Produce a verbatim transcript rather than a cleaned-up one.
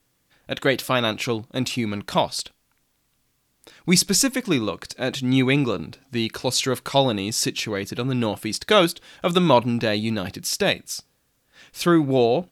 at great financial and human cost. We specifically looked at New England, the cluster of colonies situated on the northeast coast of the modern-day United States. Through war,